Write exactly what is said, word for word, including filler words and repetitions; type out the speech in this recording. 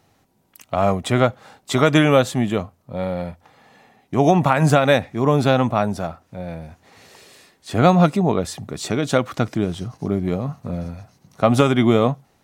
아유, 제가, 제가 드릴 말씀이죠. 예. 요건 반사네. 요런 사연은 반사. 예. 제가 할 게 뭐가 있습니까? 제가 잘 부탁드려야죠. 올해도요. 예. 감사드리고요.